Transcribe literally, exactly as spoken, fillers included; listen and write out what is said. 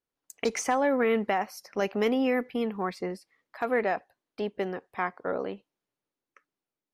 Exceller ran best, like many European horses, covered up, deep in the pack early.